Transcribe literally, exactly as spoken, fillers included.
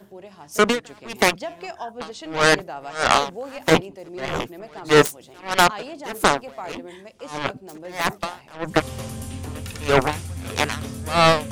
पूरे हासिल कर चुके हैं, जबकि ऑपोजिशन का ये दावा है कि वो ये आईनी तरमीम रोकने में कामयाब हो जाएंगे। आइए जानते हैं कि पार्लियामेंट में इस वक्त नंबर क्या है।